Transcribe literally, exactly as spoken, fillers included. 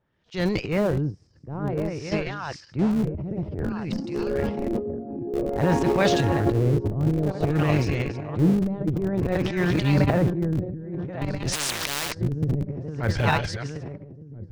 is, guys, yeah, yeah, do your pedicure, do your pedicure. That is the question for today's audio survey. Do manicure and pedicure, do pedicure and pedicure. My pedicure.